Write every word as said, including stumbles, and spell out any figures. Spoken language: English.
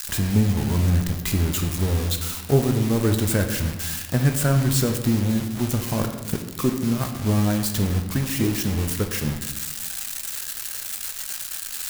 to mingle romantic tears with rose over the lover's defection, and had found herself dealing with a heart that could not rise to an appreciation of affliction.